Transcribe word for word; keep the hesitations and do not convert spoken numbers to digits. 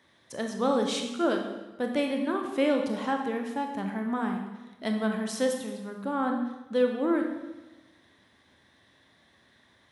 as well as she could, but they did not fail to have their effect on her mind, and when her sisters were gone, there were